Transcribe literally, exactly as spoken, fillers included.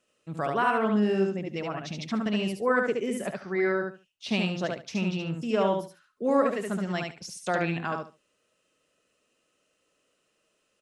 for a lateral move, maybe they want to change companies, or if it is a career change, like changing fields, or if it's something like starting out